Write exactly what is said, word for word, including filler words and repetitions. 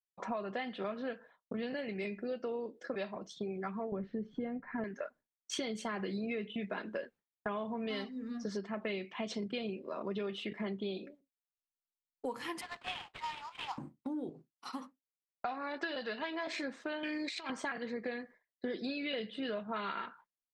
套的，但主要是我觉得那里面歌都特别好听。然后我是先看的线下的音乐剧版本，然后后面就是它被拍成电影了，我就去看电影。我看这个电影居然有两部啊！对对对，它应该是分上下，就是跟就是音乐剧的话，